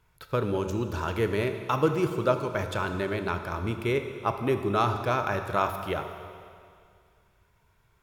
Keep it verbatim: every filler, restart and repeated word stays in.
پر موجود دھاگے میں ابدی خدا کو پہچاننے میں ناکامی کے اپنے گناہ کا اعتراف کیا۔